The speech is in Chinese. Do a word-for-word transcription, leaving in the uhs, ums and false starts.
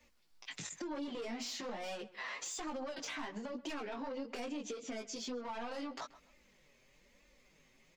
撕我一脸水，吓得我铲子都掉，然后我就赶紧捡起来继续挖，然后他就跑。